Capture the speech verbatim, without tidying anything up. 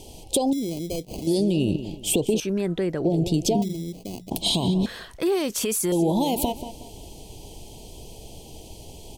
中年的子女所必须面对的问题。这样好，因为其实我后来发